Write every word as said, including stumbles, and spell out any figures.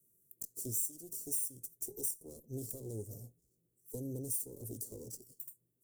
He ceded his seat to Iskra Mihailova, then Minister of Ecology.